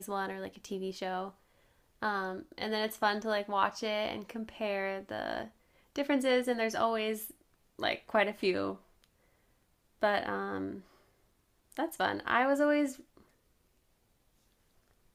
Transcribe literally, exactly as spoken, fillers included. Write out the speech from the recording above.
one or like a T V show. Um, and then it's fun to like watch it and compare the differences, and there's always like quite a few. But um, that's fun. I was always